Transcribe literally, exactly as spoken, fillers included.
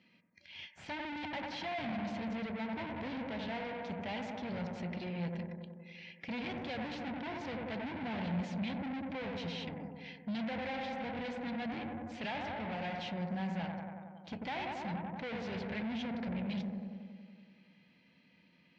Самыми отчаянными среди рыбаков были, пожалуй, китайские ловцы креветок. Креветки обычно ползают по дну моря несметными полчищами, но, добравшись до пресной воды, сразу поворачивают назад. Китайцы, пользуясь промежутками между